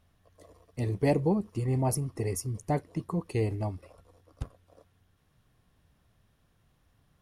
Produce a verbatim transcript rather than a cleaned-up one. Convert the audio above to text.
El verbo tiene más interés sintáctico que el nombre.